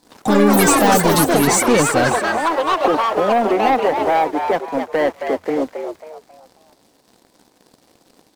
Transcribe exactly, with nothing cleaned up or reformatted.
com um estado de tristeza. E na verdade o que acontece que eu tenho